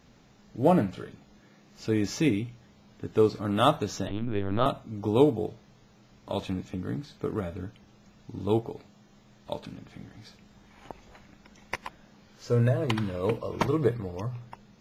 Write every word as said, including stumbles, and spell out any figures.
one and three. So you see that those are not the same. They are not global alternate fingerings, but rather local alternate fingerings. So now you know a little bit more